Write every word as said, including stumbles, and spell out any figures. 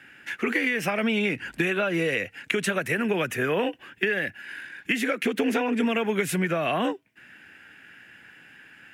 그렇게 예, 사람이 뇌가 예, 교차가 되는 것 같아요. 예, 이 시각 교통 상황 좀 알아보겠습니다.